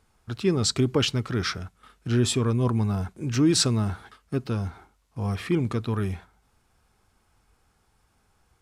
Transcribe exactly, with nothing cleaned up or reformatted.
Картина «Скрипач на крыше» режиссера Нормана Джуисона. Это фильм, который